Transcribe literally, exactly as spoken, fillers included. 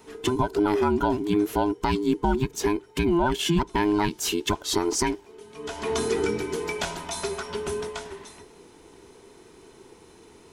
中國同埋香港嚴防第二波疫情，境外輸入病例持續上升。